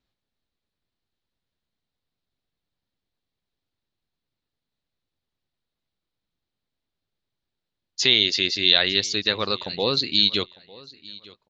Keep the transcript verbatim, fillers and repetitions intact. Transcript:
Sí, sí, sí, ahí estoy de acuerdo con vos y yo